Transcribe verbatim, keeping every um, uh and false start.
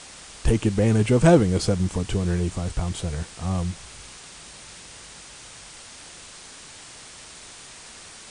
take advantage of having a seven foot, two hundred eighty-five pound center. Um,